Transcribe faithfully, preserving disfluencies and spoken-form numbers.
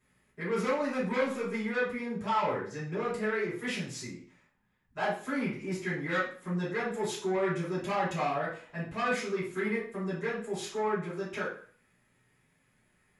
It was only the growth of the European powers in military efficiency that freed Eastern Europe from the dreadful scourge of the Tartar and partially freed it from the dreadful scourge of the Turk.